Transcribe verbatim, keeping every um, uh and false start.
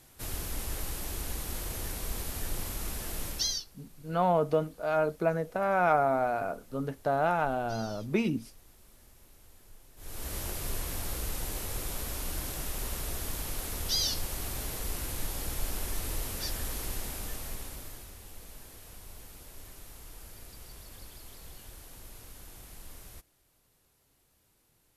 No, don- al planeta donde está Bills.